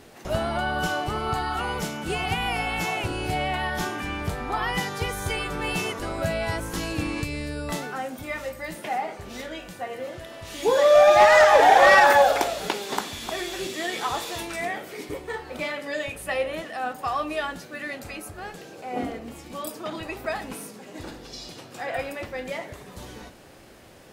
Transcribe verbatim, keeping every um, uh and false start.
Again, I'm really excited. Uh, follow me on Twitter and Facebook, and we'll totally be friends. Are, are you my friend yet?